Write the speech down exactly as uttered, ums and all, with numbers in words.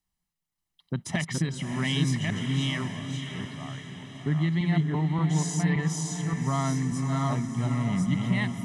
The Texas Rangers. They're giving up over six runs a game. You can't